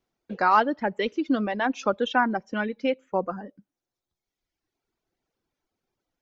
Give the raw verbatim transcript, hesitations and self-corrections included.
Garde tatsächlich nur Männern schottischer Nationalität vorbehalten.